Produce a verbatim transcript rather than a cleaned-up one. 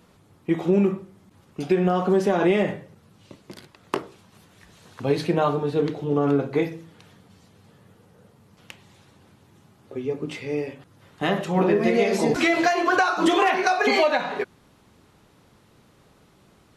ये खून तेरे नाक में से आ रहे हैं भाई, इसके नाक में से अभी खून आने लग गए। भैया कुछ है हैं? छोड़ देते हैं गेम का नहीं पता, कुछ चुप रह, चुप हो जा।